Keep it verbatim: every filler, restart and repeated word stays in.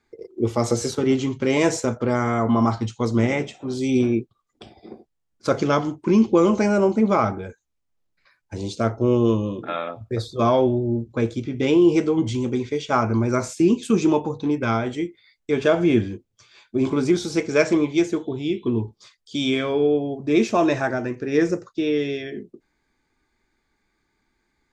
Eu faço assessoria de imprensa para uma marca de cosméticos e só que lá por enquanto ainda não tem vaga. A gente está com o Ah, pessoal, com a equipe bem redondinha, bem fechada, mas assim que surgir uma oportunidade, eu te aviso. Inclusive, se você quiser, você me envia seu currículo, que eu deixo lá no R H da empresa, porque